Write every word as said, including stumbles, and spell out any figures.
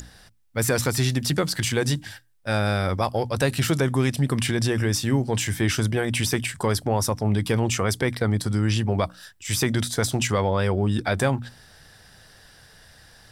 Bah, c'est la stratégie des petits pas, parce que tu l'as dit. Euh, bah, tu as quelque chose d'algorithmique, comme tu l'as dit avec le S E O. Quand tu fais les choses bien et que tu sais que tu corresponds à un certain nombre de canons, tu respectes la méthodologie, bon, bah, tu sais que de toute façon, tu vas avoir un R O I à terme.